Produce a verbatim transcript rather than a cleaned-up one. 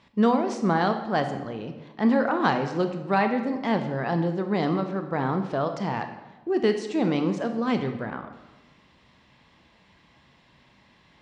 Nora smiled pleasantly, and her eyes looked brighter than ever under the rim of her brown felt hat, with its trimmings of lighter brown.